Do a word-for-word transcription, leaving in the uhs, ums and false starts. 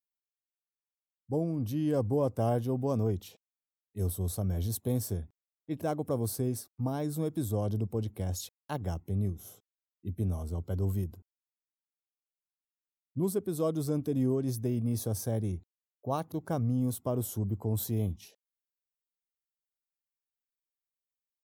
Bom dia, boa tarde ou boa noite. Eu sou Samer Spencer e trago para vocês mais um episódio do podcast H P News, Hipnose ao pé do ouvido. Nos episódios anteriores dei início à série Quatro Caminhos para o Subconsciente.